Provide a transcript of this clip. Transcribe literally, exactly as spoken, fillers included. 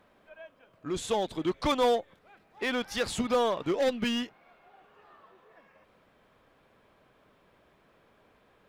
Le centre de Conan et le tir soudain de Hornby.